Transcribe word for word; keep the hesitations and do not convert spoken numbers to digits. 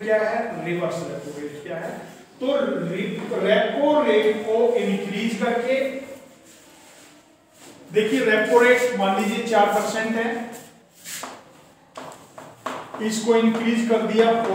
क्या है, reverse repo rate क्या है, तो रेपो रेट को इंक्रीज करके, देखिए रेपो रेट मान लीजिए चार परसेंट है, इसको इंक्रीज कर दिया